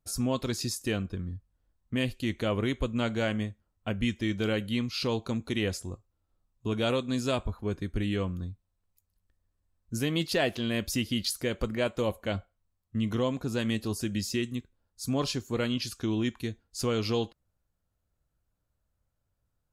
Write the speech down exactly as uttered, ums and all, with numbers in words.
осмотр ассистентами. Мягкие ковры под ногами, обитые дорогим шелком кресла. Благородный запах в этой приемной. «Замечательная психическая подготовка», — негромко заметил собеседник, сморщив в иронической улыбке свое желтое